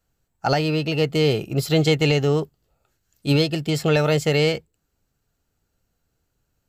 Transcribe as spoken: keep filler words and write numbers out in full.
అలాగే ఈ వెహికల్కి అయితే ఇన్సూరెన్స్ అయితే లేదు. ఈ వెహికల్ తీసుకున్న ఎవరైనా సరే